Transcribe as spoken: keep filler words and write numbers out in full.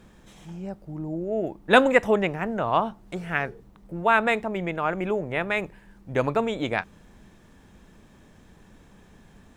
เฮียกูรู้แล้วมึงจะทนอย่างนั้นเหรอไอ้ห่ากูว่าแม่งถ้ามีเมียน้อยแล้วมีลูกอย่างเงี้ยแม่งเดี๋ยวมันก็มีอีกอ่ะ